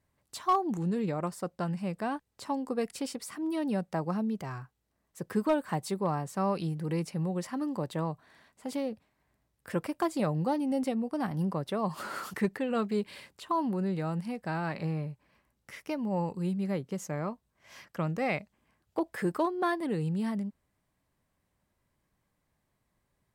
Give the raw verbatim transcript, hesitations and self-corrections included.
처음 문을 열었었던 해가 천구백칠십삼 년이었다고 합니다. 그래서 그걸 가지고 와서 이 노래의 제목을 삼은 거죠. 사실 그렇게까지 연관 있는 제목은 아닌 거죠. 그 클럽이 처음 문을 연 해가 예, 크게 뭐 의미가 있겠어요? 그런데 꼭 그것만을 의미하는